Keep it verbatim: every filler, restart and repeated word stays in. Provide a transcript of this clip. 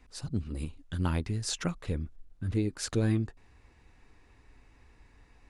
Suddenly an idea struck him, and he exclaimed,